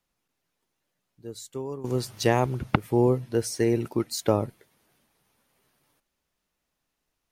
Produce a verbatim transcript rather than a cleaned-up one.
The store was jammed before the sale could start.